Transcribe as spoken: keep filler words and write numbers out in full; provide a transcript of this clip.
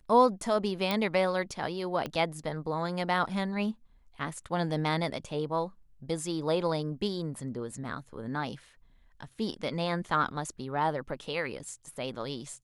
Old Toby Vanderbilt tell you what Ged's been blowing about, Henry? Asked one of the men at the table, busy ladling beans into his mouth with a knife, a feat that Nan thought must be rather precarious, to say the least.